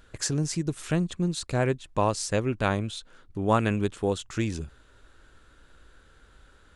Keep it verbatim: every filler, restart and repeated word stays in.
Excellency, the Frenchman's carriage passed several times, the one in which was treason.